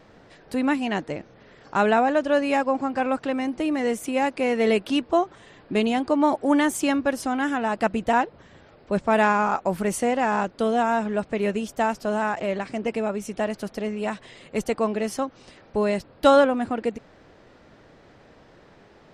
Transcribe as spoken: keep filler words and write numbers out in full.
Tú imagínate, hablaba el otro día con Juan Carlos Clemente y me decía que del equipo venían como unas cien personas a la capital, pues para ofrecer a todos los periodistas, toda eh, la gente que va a visitar estos tres días este congreso, pues todo lo mejor que